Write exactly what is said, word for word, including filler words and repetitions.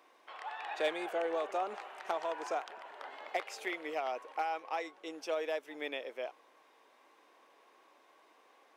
Jamie, very well done. How hard was that? Extremely hard. Um, I enjoyed every minute of it.